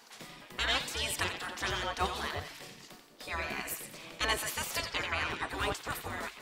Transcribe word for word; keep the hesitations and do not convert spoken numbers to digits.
I teased Doctor John Dolan. Here he is, and his assistant Ariel are going to perform